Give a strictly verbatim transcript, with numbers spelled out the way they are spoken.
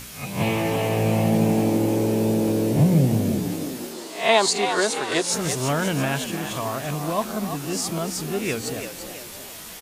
Hey, I'm Steve Grisford. Gibson's Learn and Master Guitar, and welcome to this month's video tip.